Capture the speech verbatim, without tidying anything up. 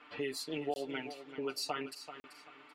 his involvement with science.